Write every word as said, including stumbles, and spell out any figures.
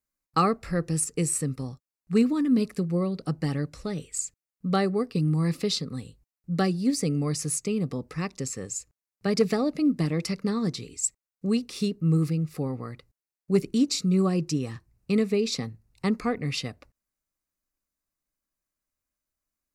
Our purpose is simple. We want to make the world a better place by working more efficiently, by using more sustainable practices, by developing better technologies. We keep moving forward with each new idea, innovation, and partnership.